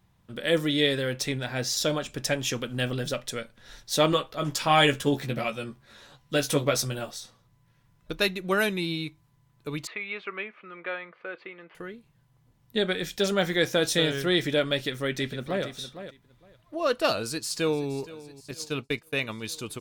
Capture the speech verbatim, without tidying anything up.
But every year they're a team that has so much potential but never lives up to it. So I'm not. I'm tired of talking about them. Let's talk about something else. But they we're only are we two years removed from them going thirteen and three? Yeah, but if, it doesn't matter if you go thirteen so, and three if you don't make it very deep in the playoffs. Well, it does. It's still it's still, it's still a big thing, and we're still talking